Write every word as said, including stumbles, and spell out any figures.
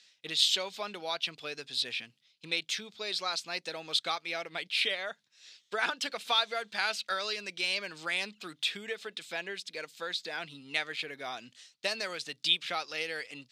It is so fun to watch him play the position. He made two plays last night that almost got me out of my chair. Brown took a five-yard pass early in the game and ran through two different defenders to get a first down he never should have gotten. Then there was the deep shot later in